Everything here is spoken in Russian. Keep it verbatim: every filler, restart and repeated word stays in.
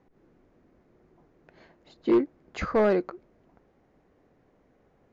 стиль чхарек.